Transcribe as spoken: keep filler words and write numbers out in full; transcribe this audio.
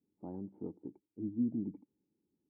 zweiundvierzig. Im Süden liegt